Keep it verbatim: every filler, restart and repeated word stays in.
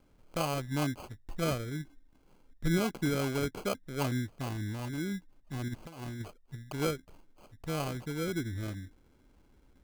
five months ago, Pinocchio wakes up one fine morning and finds a great surprise awaiting him.